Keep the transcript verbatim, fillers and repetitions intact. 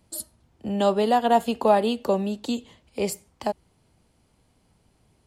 Nobela grafikoari komiki estafadura